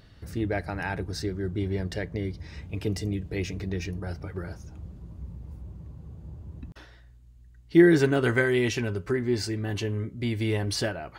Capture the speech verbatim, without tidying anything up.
Feedback on the adequacy of your B V M technique and continued patient condition breath by breath. Here is another variation of the previously mentioned B V M setup.